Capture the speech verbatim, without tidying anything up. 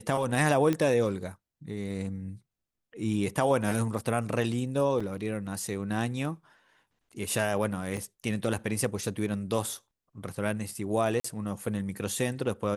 Está bueno, es a la vuelta de Olga. Eh, y está bueno, es un restaurante re lindo, lo abrieron hace un año. Y ella, bueno, es, tiene toda la experiencia, pues ya tuvieron dos restaurantes iguales. Uno fue en el microcentro, después